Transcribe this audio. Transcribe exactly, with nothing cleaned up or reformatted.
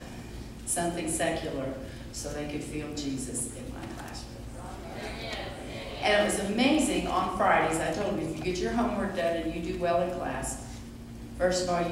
something secular, so they could feel Jesus in my classroom. And it was amazing on Fridays. I told them, if you get your homework done and you do well in class, first of all, you